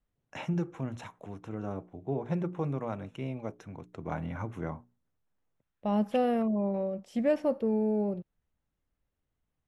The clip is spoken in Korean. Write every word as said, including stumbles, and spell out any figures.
핸드폰을 자꾸 들여다보고 핸드폰으로 하는 게임 같은 것도 많이 하고요. 맞아요. 집에서도